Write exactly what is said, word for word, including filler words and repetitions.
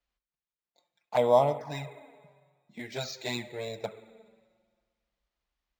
Ironically, you just gave me the